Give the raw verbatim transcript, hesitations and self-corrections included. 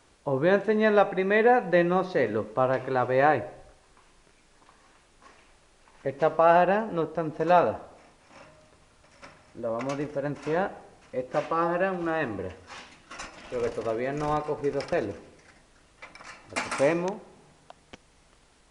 Os voy a enseñar la primera de no celos, para que la veáis. Esta pájara no está encelada. La vamos a diferenciar. Esta pájara es una hembra, pero que todavía no ha cogido celos. La cogemos